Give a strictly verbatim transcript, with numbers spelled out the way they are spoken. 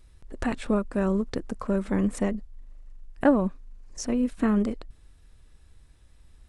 The Patchwork Girl looked at the clover and said, "Oh, so you've found it."